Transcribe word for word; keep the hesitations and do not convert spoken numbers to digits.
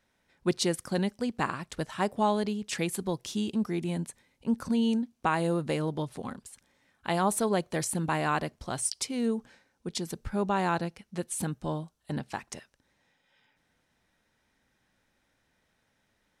which is clinically backed with high-quality, traceable key ingredients in clean, bioavailable forms. I also like their Synbiotic Plus two, which is a probiotic that's simple and effective.